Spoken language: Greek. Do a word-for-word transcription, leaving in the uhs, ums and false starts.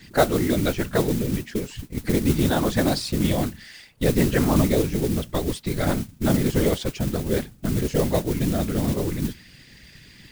κατοριούντα και ερκαβούντουν μητσούς. Οι κριτικοί είναι ως ένα σημείο, γιατί είναι και μόνο για τους δικούς μας που ακουστήκαν, να μιλήσω για όσα τσανταβέρ, να μιλήσω για τον κακούλιν, να του λέμε κακούλιν.